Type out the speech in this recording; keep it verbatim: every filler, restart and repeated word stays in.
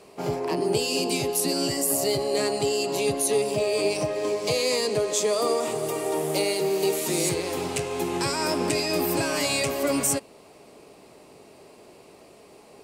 I need you to listen, I need you to hear, and don't show any fear. I've been flying from